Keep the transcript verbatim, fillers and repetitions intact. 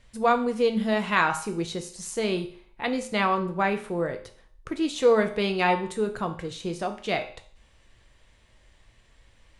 One within her house he wishes to see, and is now on the way for it, pretty sure of being able to accomplish his object.